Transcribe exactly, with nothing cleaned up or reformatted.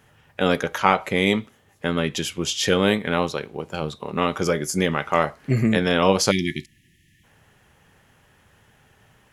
and like a cop came and like just was chilling, and I was like, what the hell is going on? Because like it's near my car, mm-hmm. and then all of a sudden you could